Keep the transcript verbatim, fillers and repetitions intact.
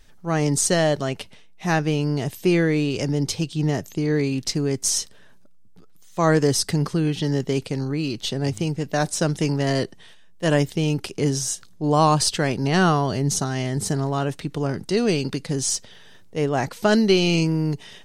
Ryan said, like having a theory and then taking that theory to its farthest conclusion that they can reach. And I think that that's something that that I think is lost right now in science, and a lot of people aren't doing because they lack funding,